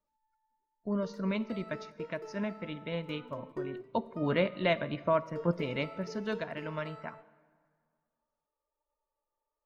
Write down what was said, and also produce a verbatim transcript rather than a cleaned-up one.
uno strumento di pacificazione per il bene dei popoli, oppure leva di forza e potere per soggiogare l'umanità.